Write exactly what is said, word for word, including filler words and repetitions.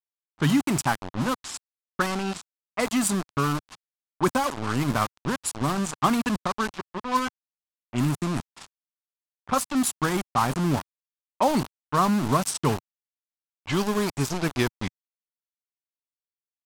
so you can tackle nooks, crannies, edges, and curves without worrying about rips, runs, uneven coverage, or anything else. Custom Spray five in one, only from Rust-Oleum. Jewelry isn't a gift